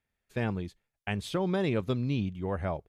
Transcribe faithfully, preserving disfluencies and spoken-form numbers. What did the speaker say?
families, and so many of them need your help.